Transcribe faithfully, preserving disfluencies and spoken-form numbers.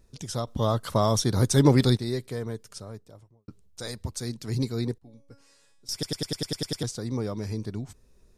Apparat quasi. Da hat es immer wieder Ideen gegeben, hat gesagt, einfach mal zehn Prozent weniger reinpumpen. Das geht ja immer, ja, wir haben den auf.